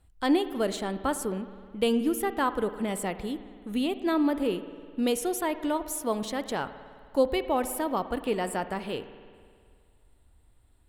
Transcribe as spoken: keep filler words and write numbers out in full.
अनेक वर्षांपासून डेंग्यूचा ताप रोखण्यासाठी व्हिएतनाममध्ये मेसोसायक्लॉप्स वंशाच्या कोपेपॉड्सचा वापर केला जात आहे.